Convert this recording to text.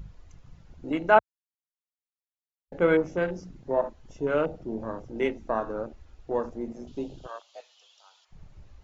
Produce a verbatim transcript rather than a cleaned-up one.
Linda's preparations brought cheer to her late father, who was visiting her at the time.